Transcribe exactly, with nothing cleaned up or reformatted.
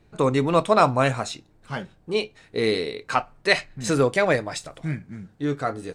とに部の都南前橋に、はい、えー、勝って出場権を得ましたという感じです。